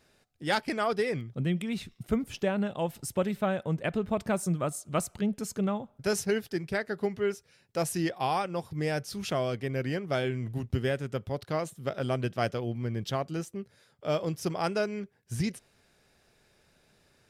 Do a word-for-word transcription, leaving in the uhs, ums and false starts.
Ja, genau den. Und dem gebe ich fünf Sterne auf Spotify und Apple Podcasts. Und was, was bringt das genau? Das hilft den Kerkerkumpels, dass sie A, noch mehr Zuschauer generieren, weil ein gut bewerteter Podcast landet weiter oben in den Chartlisten. Und zum anderen sieht